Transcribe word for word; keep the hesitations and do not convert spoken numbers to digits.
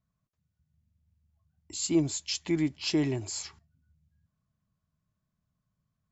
симс четыре челлендж